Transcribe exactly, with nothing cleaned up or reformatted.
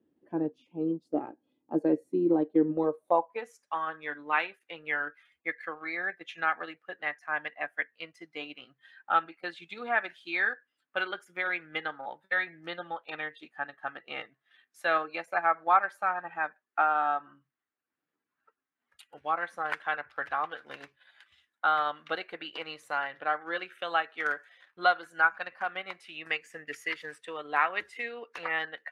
kind of change that as I see like you're more focused on your life and your your career, that you're not really putting that time and effort into dating, um, because you do have it here, but it looks very minimal, very minimal energy kind of coming in. So yes, I have water sign. I have um, a water sign kind of predominantly, um, but it could be any sign. But I really feel like your love is not going to come in until you make some decisions to allow it to, and